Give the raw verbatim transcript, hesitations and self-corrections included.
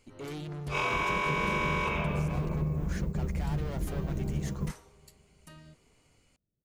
e in un uscio calcareo a forma di disco.